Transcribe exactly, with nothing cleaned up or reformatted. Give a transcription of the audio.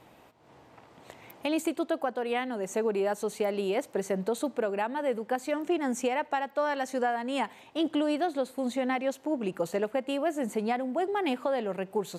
El Instituto Ecuatoriano de Seguridad Social, I E S, presentó su programa de educación financiera para toda la ciudadanía, incluidos los funcionarios públicos. El objetivo es enseñar un buen manejo de los recursos